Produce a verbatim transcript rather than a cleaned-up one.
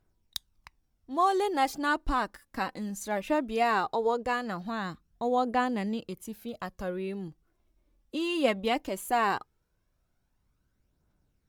Mole National Park ka nsrahwɛbea a ɔwɔ Ghana ho a ɔwɔ Ghana ne Etifi Atɔre mu. Iyi yɛ bea kɛse a